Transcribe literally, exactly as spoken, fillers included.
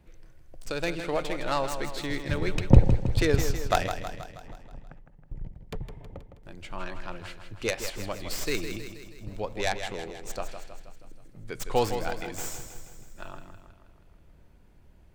So thank you for watching, and I'll speak to you in a week. Cheers. Bye. And try and kind of guess from what you see what the actual stuff that's causing that is. Um,